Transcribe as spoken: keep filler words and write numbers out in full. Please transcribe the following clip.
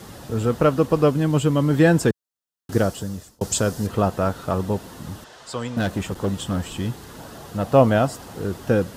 że prawdopodobnie może mamy więcej graczy niż w poprzednich latach, albo są inne jakieś okoliczności. Natomiast te